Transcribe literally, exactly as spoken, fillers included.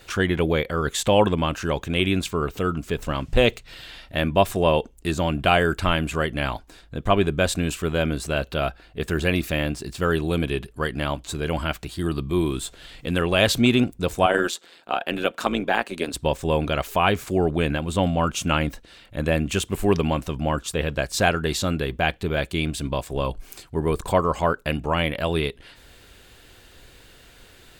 traded away Eric Staal to the Montreal Canadiens for a third and fifth round pick, and Buffalo is on dire times right now. And probably the best news for them is that uh, if there's any fans, it's very limited right now, so they don't have to hear the boos. In their last meeting, the Flyers uh, ended up coming back against Buffalo and got a five four win. That was on March ninth, and then just before the month of March, they had that Saturday-Sunday back-to-back games in Buffalo where both Carter Hart and Brian Elliott